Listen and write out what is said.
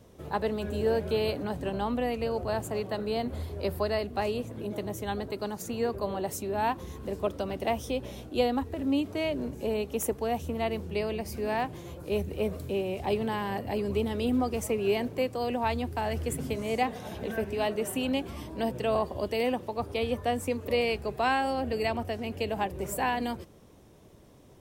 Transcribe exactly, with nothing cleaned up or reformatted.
Ha permitido que nuestro nombre de Lego pueda salir también eh, fuera del país, internacionalmente conocido como la ciudad del cortometraje, y además permite eh, que se pueda generar empleo en la ciudad. Es, es, eh, hay, una, hay un dinamismo que es evidente todos los años cada vez que se genera el Festival de Cine. Nuestros hoteles, los pocos que hay, están siempre copados. Logramos también que los artesanos